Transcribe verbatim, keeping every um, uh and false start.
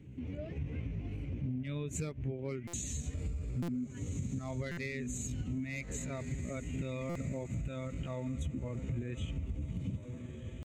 News polls nowadays makes up a third of the town's population.